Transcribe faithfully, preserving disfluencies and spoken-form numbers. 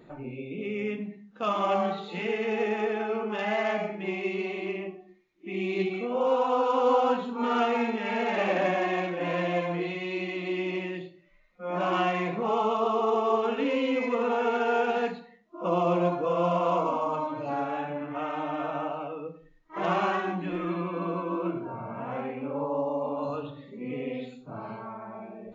Consume me, because mine enemies, thy holy words forgotten have, and do thy laws despise.